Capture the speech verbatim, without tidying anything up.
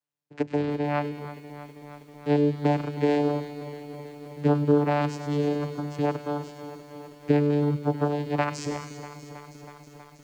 Honduras y conciertos de Gracia.